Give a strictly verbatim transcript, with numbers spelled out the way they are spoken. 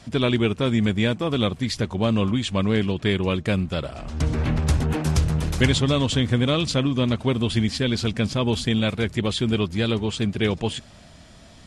de la libertad inmediata del artista cubano Luis Manuel Otero Alcántara. Venezolanos en general saludan acuerdos iniciales alcanzados en la reactivación de los diálogos entre oposiciones